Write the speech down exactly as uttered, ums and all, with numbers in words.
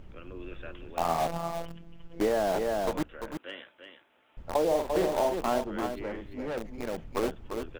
Gonna move this out of the way. Uh, yeah, yeah. Bam, bam. Oh, yeah, we have all kinds of reasons. You have, you know, birth, birth.